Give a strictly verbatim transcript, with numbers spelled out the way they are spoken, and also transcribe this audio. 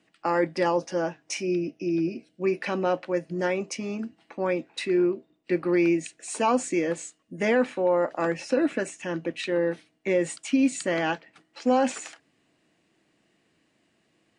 our delta T E, we come up with nineteen point two degrees Celsius. Therefore, our surface temperature is T SAT plus